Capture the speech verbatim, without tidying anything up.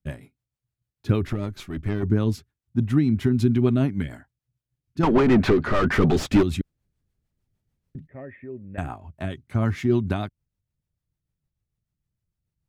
A. Tow trucks, repair bills, the dream turns into a nightmare. Don't wait until car trouble steals you. CarShield now at carshield dot com.